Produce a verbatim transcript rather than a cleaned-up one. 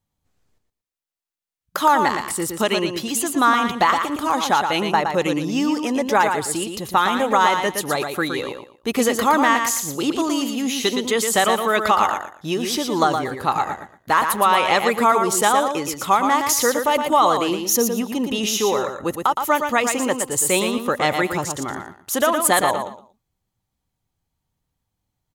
CarMax is putting peace of mind back in car shopping by putting you in the driver's seat to find a ride that's right for you. Because at CarMax, we believe you shouldn't just settle for a car. You should love your car. That's why every car we sell is CarMax certified quality, so you can be sure with upfront pricing that's the same for every customer. So don't settle.